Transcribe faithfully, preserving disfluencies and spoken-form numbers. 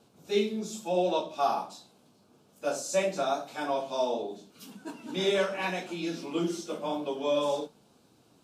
Things fall apart. The centre cannot hold. Mere anarchy is loosed upon the world.